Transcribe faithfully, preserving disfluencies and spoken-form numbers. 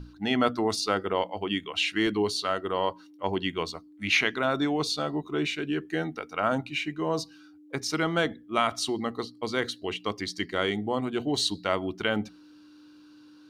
Németországra, ahogy igaz Svédországra, ahogy igaz a visegrádi országokra is egyébként, tehát ránk is igaz, egyszerűen meglátszódnak az, az export statisztikáinkban, hogy a hosszú távú trend